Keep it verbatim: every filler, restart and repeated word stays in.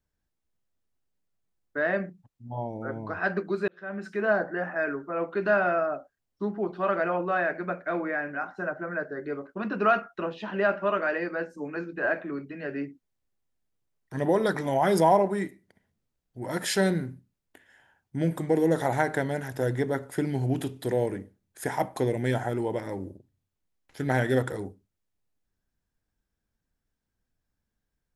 فاهم؟ اه. لحد الجزء الخامس كده هتلاقيه حلو، فلو كده شوفه واتفرج عليه، والله هيعجبك قوي يعني، من احسن الافلام اللي هتعجبك. طب انت دلوقتي ترشح لي إيه اتفرج عليه بس بمناسبه الاكل والدنيا دي؟ انا بقول لك لو عايز عربي واكشن، ممكن برضه اقول لك على حاجه كمان هتعجبك، فيلم هبوط اضطراري، في حبكه دراميه حلوه بقى، وفيلم هيعجبك قوي.